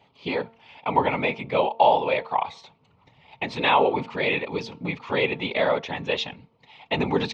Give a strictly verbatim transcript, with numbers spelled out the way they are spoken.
here, and we're going to make it go all the way across. And so now what we've created was we've created the arrow transition, and then we're just